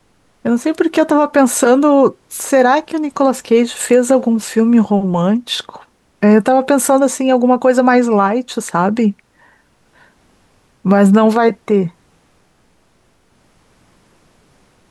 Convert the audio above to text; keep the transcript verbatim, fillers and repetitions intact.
Eu não sei porque eu tava pensando, será que o Nicolas Cage fez algum filme romântico? É, Eu tava pensando assim, em alguma coisa mais light, sabe? Mas não vai ter.